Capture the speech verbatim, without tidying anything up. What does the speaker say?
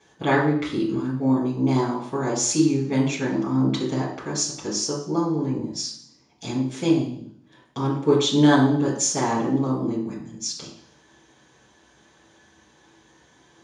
But I repeat my warning now, for I see you venturing on to that precipice of loneliness and fame on which none but sad and lonely women stand.